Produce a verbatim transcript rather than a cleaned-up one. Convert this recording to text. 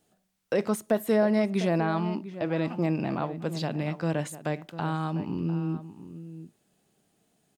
jako speciálně k ženám evidentně nemá vůbec žádný jako respekt a